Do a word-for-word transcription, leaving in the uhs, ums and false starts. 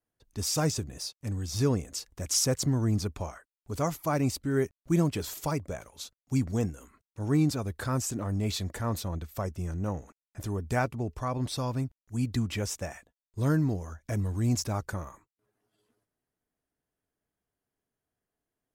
decisiveness, and resilience that sets Marines apart. With our fighting spirit, we don't just fight battles, we win them. Marines are the constant our nation counts on to fight the unknown. And through adaptable problem solving, we do just that. Learn more at marines dot com.